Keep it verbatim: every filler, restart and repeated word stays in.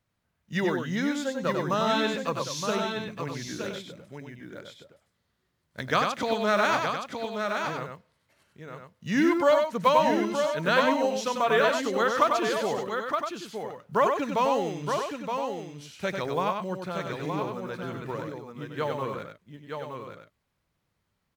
You are using the mind of Satan when you do that stuff. When you do that stuff. And God's calling that out. God's calling that out. You know, you broke the bones, and now you want somebody else to wear crutches for it. Wear crutches for it. Broken bones, broken bones take a lot more time to heal than they do to break. Y'all know that. Y'all know that.